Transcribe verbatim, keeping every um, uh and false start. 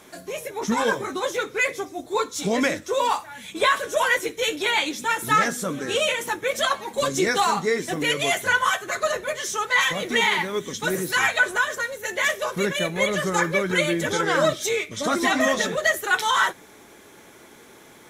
Ti si poštara produžio priču po kući. Kome? Jesi čuo? Ja sam čuo da si ti gej. I šta sad? Jesam, bre. I sam pričala po kući to. Jesam gej, sam jebote. Ti nije sramota tako da pričaš o meni, bre. Pa se snagaš, znaš šta mi se desilo. Ti meni pričaš takve priče po kući. Šta si ti može? Da bude sramota.